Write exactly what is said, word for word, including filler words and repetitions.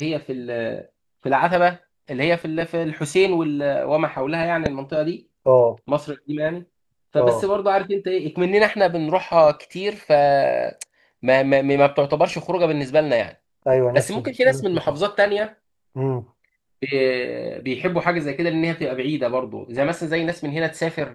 هي في ال- في العتبة، اللي هي في ال- في الحسين وال- وما حولها، يعني المنطقة دي، اه مصر القديمة يعني. فبس اه برضه عارف انت ايه، اكمننا احنا بنروحها كتير، ف ما ما, ما بتعتبرش خروجه بالنسبة لنا يعني. ايوه، بس نفس ممكن في ناس نفس من الفكره. محافظات تانية امم بي- بيحبوا حاجة زي كده، لان هي بتبقى بعيدة برضه، زي مثلا زي ناس من هنا تسافر